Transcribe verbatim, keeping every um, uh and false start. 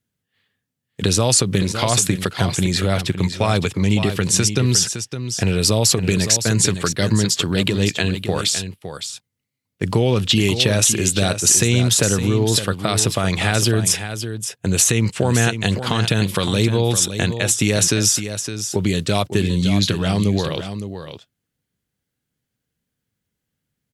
It has also been costly for companies who have to comply with many different systems, and it has also been expensive for governments to regulate and enforce. The goal of G H S is that the same set of rules for classifying hazards and the same format and content for labels and S D Ss will be adopted and used around the world.